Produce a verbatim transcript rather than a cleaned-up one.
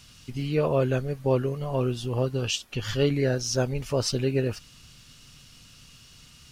یه عالمه بالون آرزوها داشت که خیلی از زمین فاصله گرفته